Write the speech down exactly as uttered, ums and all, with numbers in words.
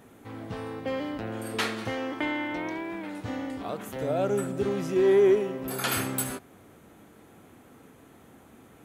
От старых друзей